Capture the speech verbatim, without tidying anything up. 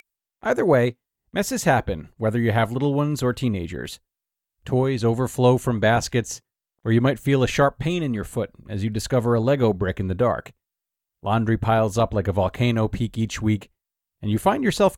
Either way, messes happen, whether you have little ones or teenagers. Toys overflow from baskets, or you might feel a sharp pain in your foot as you discover a Lego brick in the dark. Laundry piles up like a volcano peak each week, and you find yourself